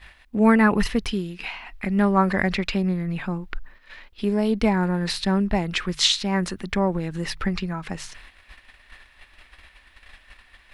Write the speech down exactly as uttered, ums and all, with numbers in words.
Worn out with fatigue, and no longer entertaining any hope, he lay down on a stone bench which stands at the doorway of this printing office.